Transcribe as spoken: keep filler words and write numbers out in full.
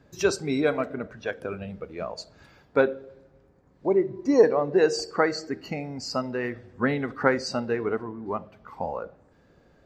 It's just me. I'm not going to project that on anybody else. But what it did on this Christ the King Sunday, Reign of Christ Sunday, whatever we want to call it,